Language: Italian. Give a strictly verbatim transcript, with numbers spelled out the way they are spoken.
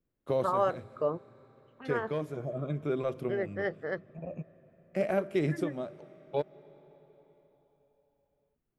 cose, Porco. cioè Ah. cose veramente dell'altro mondo. E e al che, insomma, ho